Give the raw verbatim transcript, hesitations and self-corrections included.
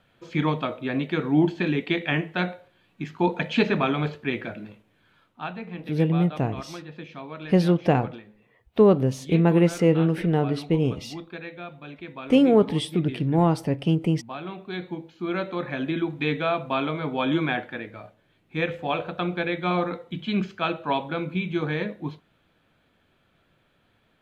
सिरों तक यानी कि रूट से लेके एंड तक इसको अच्छे से बालों में स्प्रे कर लें। आधे घंटे के बाद आप नॉर्मल जैसे शॉवर लेते हैं शॉवर लें। Todas emagreceram no final da experiência. Tem outro estudo que mostra quem tem बालों को एक खूबसूरत और हेल्दी लुक देगा, बालों में वॉल्यूम ऐड करेगा, हेयर फॉल खत्म करेगा और इचिंग स्कैल्प प्रॉब्लम भी जो है उस